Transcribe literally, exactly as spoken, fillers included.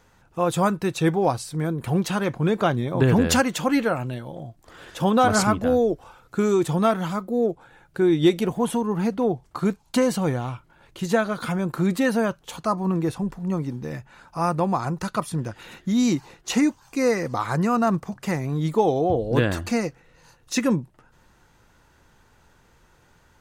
어, 저한테 제보 왔으면 경찰에 보낼 거 아니에요. 네네. 경찰이 처리를 안 해요. 전화를 맞습니다. 하고 그 전화를 하고 그 얘기를 호소를 해도 그제서야 기자가 가면 그제서야 쳐다보는 게 성폭력인데 아 너무 안타깝습니다. 이 체육계 만연한 폭행 이거 어떻게 네. 지금